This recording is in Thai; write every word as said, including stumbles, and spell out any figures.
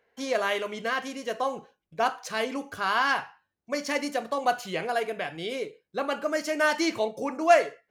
ที่อะไรเรามีหน้าที่ที่จะต้องรับใช้ลูกค้าไม่ใช่ที่จะต้องมาเถียงอะไรกันแบบนี้แล้วมันก็ไม่ใช่หน้าที่ของคุณด้วย